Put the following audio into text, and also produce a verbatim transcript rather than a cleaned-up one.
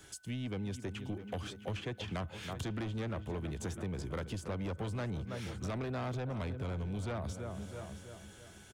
ve městečku Ošečna, přibližně na polovině cesty mezi Vratislaví a Poznaní. Za Mlynářem, majitelem muzea